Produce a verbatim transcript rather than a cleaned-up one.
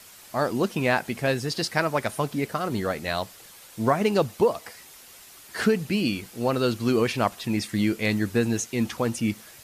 are looking at, because it's just kind of like a funky economy right now. Writing a book could be one of those blue ocean opportunities for you and your business in twenty